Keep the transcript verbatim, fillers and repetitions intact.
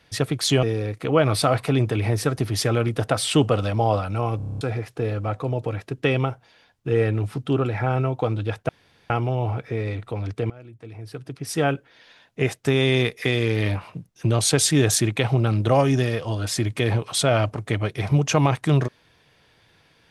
ciencia ficción, eh, que bueno, sabes que la inteligencia artificial ahorita está súper de moda, ¿no? Entonces, este, va como por este tema de en un futuro lejano, cuando ya estamos eh, con el tema de la inteligencia artificial, este, eh, no sé si decir que es un androide o decir que es, o sea, porque es mucho más que un